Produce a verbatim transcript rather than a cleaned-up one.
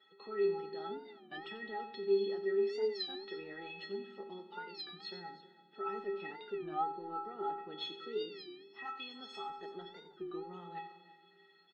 accordingly done, and turned out to be a very satisfactory arrangement for all parties concerned, for either cat could now go abroad when she pleased, happy in the thought that nothing could go wrong.